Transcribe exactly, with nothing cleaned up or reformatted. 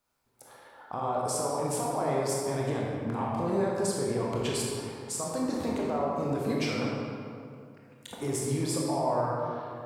Uh, so in some ways, and again, not pointing at this video, but just something to think about in the future, is use our